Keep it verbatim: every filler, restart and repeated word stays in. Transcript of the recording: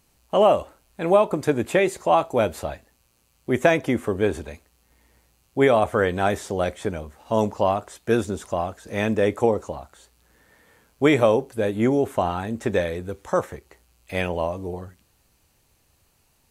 Hello, and welcome to the Chase Clock website. We thank you for visiting. We offer a nice selection of home clocks, business clocks, and decor clocks. We hope that you will find today the perfect analog or